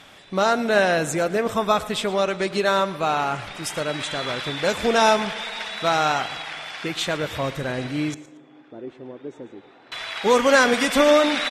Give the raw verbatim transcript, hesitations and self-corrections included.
من زیاد نمیخوام وقت شما رو بگیرم و دوست دارم بیشتر براتون بخونم و یک شب خاطر انگیز برای شما بسازید. قربون همگیتون.